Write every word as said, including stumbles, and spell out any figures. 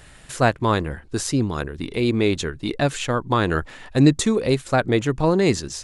flat minor, the C minor, the A major, the F sharp minor, and the two A flat major polonaises.